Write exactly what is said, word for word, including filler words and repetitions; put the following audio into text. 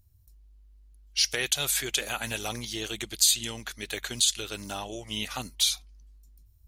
Später führte er eine langjährige Beziehung mit der Künstlerin Naomi Hunt.